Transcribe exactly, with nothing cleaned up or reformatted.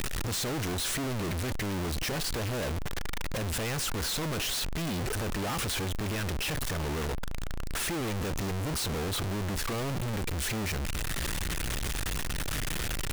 The soldiers, feeling that victory was just ahead, advanced with so much speed that the officers began to check them a little, fearing that the Invincibles would be thrown into confusion.